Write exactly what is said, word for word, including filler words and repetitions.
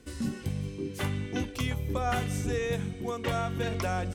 O que fazer quando a verdade